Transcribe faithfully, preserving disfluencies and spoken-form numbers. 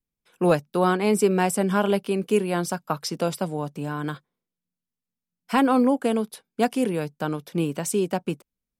luettuaan ensimmäisen Harlekin kirjansa kaksitoistavuotiaana. Hän on lukenut ja kirjoittanut niitä siitä pitkään.